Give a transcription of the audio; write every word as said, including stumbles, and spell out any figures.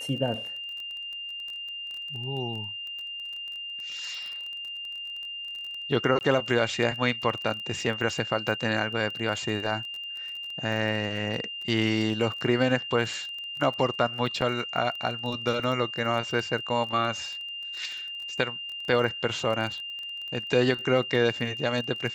Ciudad. Uh. Yo creo que la privacidad es muy importante. Siempre hace falta tener algo de privacidad. Eh, y los crímenes, pues, no aportan mucho al, a- al mundo, ¿no? Lo que nos hace ser como más, ser peores personas. Entonces yo creo que definitivamente prefiero